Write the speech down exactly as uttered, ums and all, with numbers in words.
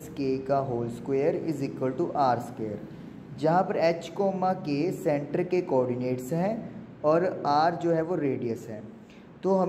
के का whole square is equal to are square, जहाँ पर एच कोमा के सेंटर के कोऑर्डिनेट्स हैं और आर जो है वो रेडियस है। तो हम